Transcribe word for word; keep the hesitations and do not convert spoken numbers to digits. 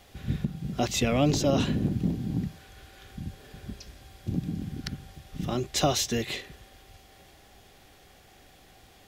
That's your answer. Fantastic.